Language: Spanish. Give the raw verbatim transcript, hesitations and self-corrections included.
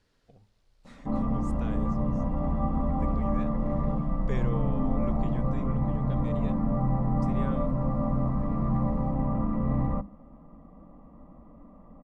Oh, ¿cómo está eso? No tengo idea. Pero lo que yo te digo, lo que yo cambiaría sería